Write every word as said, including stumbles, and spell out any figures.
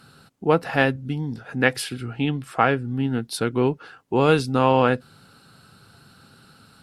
What had been next to him five minutes ago was now at